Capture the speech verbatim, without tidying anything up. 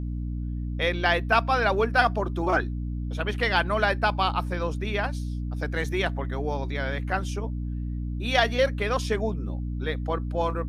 en la etapa de la Vuelta a Portugal. Sabéis que ganó la etapa hace dos días, hace tres días porque hubo día de descanso, y ayer quedó segundo. Le, por, por,